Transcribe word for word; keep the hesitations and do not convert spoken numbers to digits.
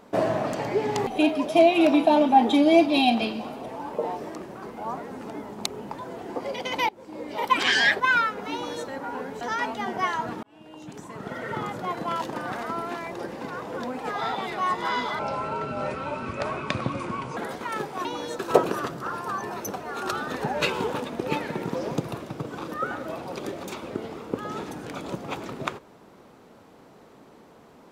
fifty-two, you'll be followed by Julia Gandy.